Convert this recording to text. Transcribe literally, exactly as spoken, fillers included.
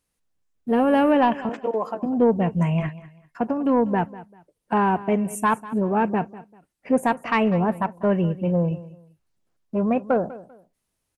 แล้วแล้วเวลาเขาดูเขาต้องดูแบบไหนอ่ะเขาต้องดูแบบอ่าเป็นซับหรือว่าแบบคือซับไทยหรือว่าซับเกาหลีไปเลยหรือไม่เปิด